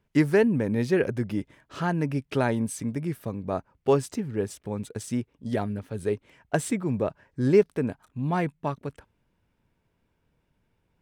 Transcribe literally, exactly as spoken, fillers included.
Event manager ꯑꯗꯨꯒꯤ ꯍꯥꯟꯅꯒꯤ ꯀ꯭ꯂꯥꯏꯟꯠꯁꯤꯡꯗꯒꯤ ꯐꯪꯕ ꯄꯣꯖꯤꯇꯤꯚ ꯔꯦꯁꯄꯣꯟꯁ ꯑꯁꯤ ꯌꯥꯝꯅ ꯐꯖꯩ꯫ ꯑꯁꯤꯒꯨꯝꯕ ꯂꯦꯞꯇꯅ ꯃꯥꯏꯄꯥꯛꯄ ꯊ